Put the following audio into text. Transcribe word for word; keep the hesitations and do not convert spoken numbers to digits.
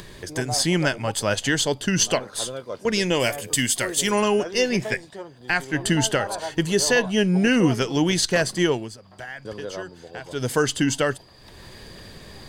It didn't see him that much last year. Saw two starts. What do you know after two starts? You don't know anything after two starts. If you said you knew that Luis Castillo was a bad pitcher after the first two starts,